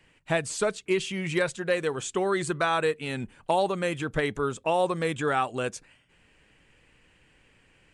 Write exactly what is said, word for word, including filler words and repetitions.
had such issues yesterday. There were stories about it in all the major papers, all the major outlets.